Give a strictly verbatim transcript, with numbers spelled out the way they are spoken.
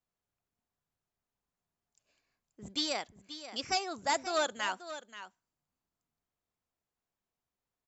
сбер михаил задорнов